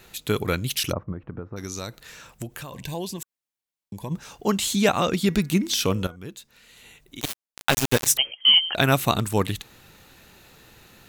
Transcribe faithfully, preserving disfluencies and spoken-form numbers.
oder nicht schlafen möchte, besser gesagt, wo tausende kommen. Und hier, hier beginnt es schon damit. Also da ist einer verantwortlich.